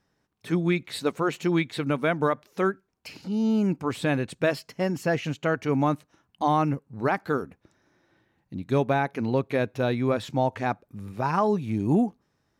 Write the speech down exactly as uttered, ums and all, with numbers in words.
Two weeks, the first two weeks of November, up thirteen percent. Its best ten-session start to a month on record. And you go back and look at uh, U S small cap value,